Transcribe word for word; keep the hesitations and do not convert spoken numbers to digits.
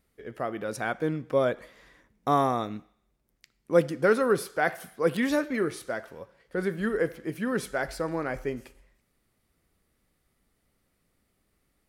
it probably does happen. But, um, like, there's a respect. Like, you just have to be respectful. Because if you if if you respect someone, I think